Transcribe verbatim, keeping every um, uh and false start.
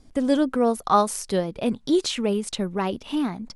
The little girls all stood, and each raised her right hand.